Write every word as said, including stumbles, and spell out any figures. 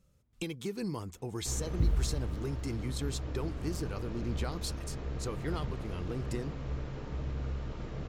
In a given month, over seventy percent of LinkedIn users don't visit other leading job sites. So if you're not looking on LinkedIn,